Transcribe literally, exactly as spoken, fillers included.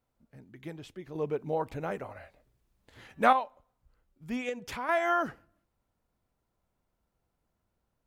and begin to speak a little bit more tonight on it. Now, the entire